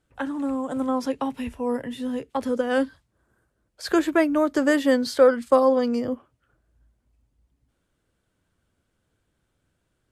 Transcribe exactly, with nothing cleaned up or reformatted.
I don't know. And then I was like, I'll pay for it. And she's like, I'll tell Dad. Scotiabank North Division started following you.